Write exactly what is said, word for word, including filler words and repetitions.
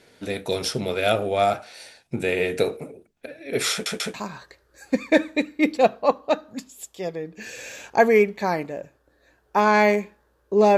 de consumo de agua, de todo. Talk. You know, I'm just kidding. I mean, kinda. I love